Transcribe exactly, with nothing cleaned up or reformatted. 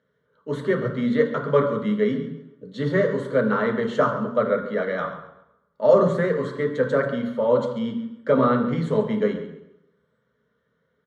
اس کے بھتیجے اکبر کو دی گئی جسے اس کا نائب شاہ مقرر کیا گیا اور اسے اس کے چچا کی فوج کی کمان بھی سونپی گئی۔